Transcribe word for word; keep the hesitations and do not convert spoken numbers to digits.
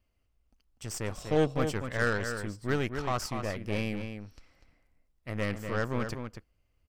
just a whole bunch of errors to really cost you that game, and then for everyone to